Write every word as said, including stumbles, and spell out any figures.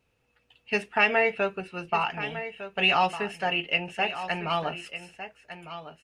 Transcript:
His primary focus was botany, but he also studied insects and mollusks.